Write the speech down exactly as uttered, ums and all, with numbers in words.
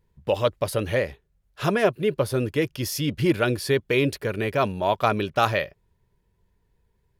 بہت پسند ہے! ہمیں اپنی پسند کے کسی بھی رنگ سے پینٹ کرنے کا موقع ملتا ہے۔